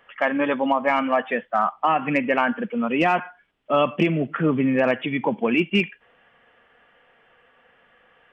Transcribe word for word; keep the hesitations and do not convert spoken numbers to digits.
pe care noi le vom avea anul acesta. A vine de la antreprenoriat, primul C vine de la civico-politic,